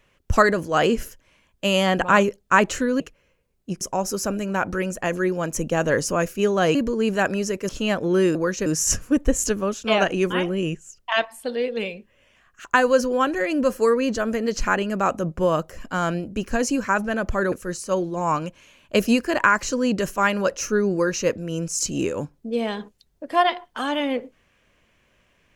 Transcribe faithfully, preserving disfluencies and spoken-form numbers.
part of life. And wow. I, I truly, it's also something that brings everyone together. So I feel like I believe that music can't lose worship with this devotional yeah, that you've I, released. Absolutely. I was wondering, before we jump into chatting about the book, um, because you have been a part of it for so long, if you could actually define what true worship means to you. Yeah. Because I don't, I don't,